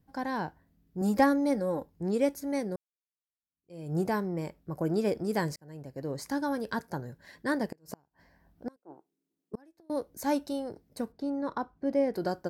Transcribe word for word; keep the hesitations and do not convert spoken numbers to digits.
からに段目のに列目の、えー、に段目、まあこれ 2, 2段しかないんだけど下側にあったのよ。なんだけどさ、なんか割と最近直近のアップデートだった